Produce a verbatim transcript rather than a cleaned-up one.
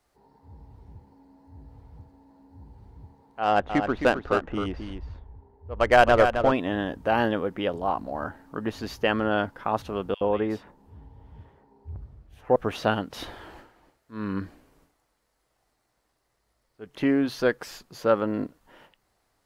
Uh, two percent per piece. piece. So if I got another I got point another... in it, then it would be a lot more. Reduces stamina, cost of abilities. four percent. Hmm. So two, six, seven,